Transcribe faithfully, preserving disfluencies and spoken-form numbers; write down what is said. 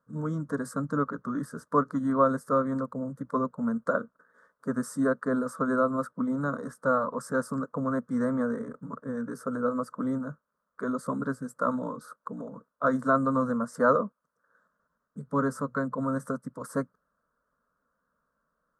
Muy interesante lo que tú dices, porque yo igual estaba viendo como un tipo documental que decía que la soledad masculina está, o sea, es una, como una epidemia de, eh, de soledad masculina, que los hombres estamos como aislándonos demasiado y por eso caen como en estos tipos